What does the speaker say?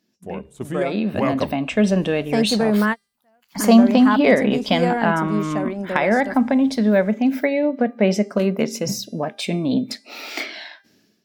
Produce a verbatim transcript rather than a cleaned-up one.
for Sophia, brave welcome. and adventurous and do it Thank yourself. Thank you very much. Same thing here. You can um, hire a company to do everything for you, but basically this is what you need.